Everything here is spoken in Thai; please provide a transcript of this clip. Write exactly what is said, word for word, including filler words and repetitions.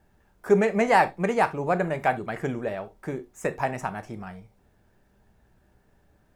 คือไม่ไม่อยากไม่ได้อยากรู้ว่าดำเนินการอยู่ไหมคือรู้แล้วคือเสร็จภายในสามนาทีไหม